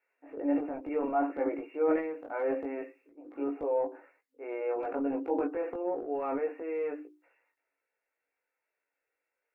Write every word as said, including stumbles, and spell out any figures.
en ese sentido más repeticiones, a veces incluso eh, aumentándole un poco el peso, o a veces